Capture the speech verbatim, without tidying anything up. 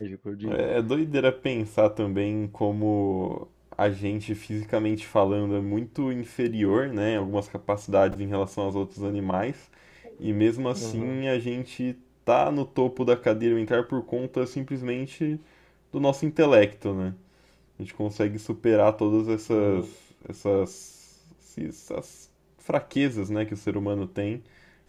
mágico, eu diria. É doideira pensar também como a gente, fisicamente falando, é muito inferior, né, em algumas capacidades em relação aos outros animais, e mesmo Aham. assim a gente tá no topo da cadeia alimentar por conta simplesmente do nosso intelecto, né? A gente consegue superar todas essas, Sim. essas, essas fraquezas, né, que o ser humano tem